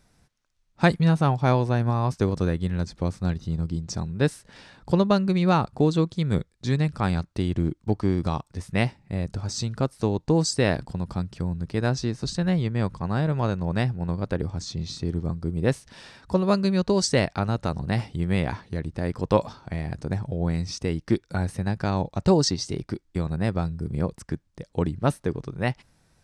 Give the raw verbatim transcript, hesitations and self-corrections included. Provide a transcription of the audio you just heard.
はい、皆さんおはようございます。ということで、銀ラジパーソナリティの銀ちゃんです。この番組は工場勤務じゅうねんかんやっている僕がですね、えーと、発信活動を通してこの環境を抜け出し、そしてね、夢を叶えるまでのね、物語を発信している番組です。この番組を通してあなたのね、夢ややりたいこと、えーとね、応援していく、背中を後押ししていくようなね、番組を作っております。ということでね、